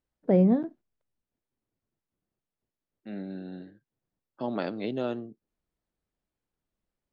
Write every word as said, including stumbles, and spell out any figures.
Tiện á. Ừm, hông mà em nghĩ nên